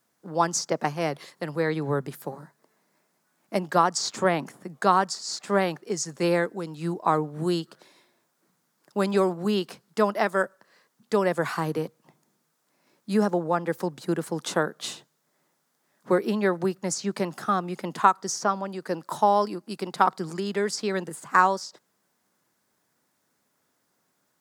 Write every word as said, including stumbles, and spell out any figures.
one step ahead than where you were before. And God's strength, God's strength is there when you are weak. When you're weak, don't ever, don't ever hide it. You have a wonderful, beautiful church where in your weakness you can come, you can talk to someone, you can call, you, you can talk to leaders here in this house.